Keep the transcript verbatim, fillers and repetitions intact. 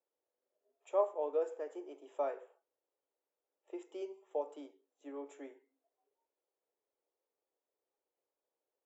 twelve August nineteen eighty-five, fifteen forty, zero three.